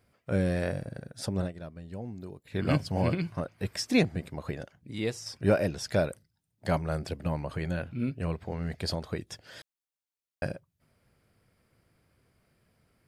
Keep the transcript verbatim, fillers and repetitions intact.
Eh, som den här grabben John då, Krillan, mm. som har, har extremt mycket maskiner. Yes. Jag älskar gamla entreprenadmaskiner. Mm. Jag håller på med mycket sånt skit. Eh,